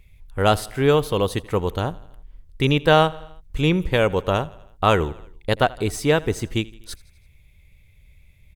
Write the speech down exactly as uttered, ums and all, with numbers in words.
ৰাষ্ট্ৰীয় চলচ্চিত্ৰ বঁটা, তিনিটা ফিল্মফেয়াৰ বঁটা আৰু এটা এছিয়া পেচিফিক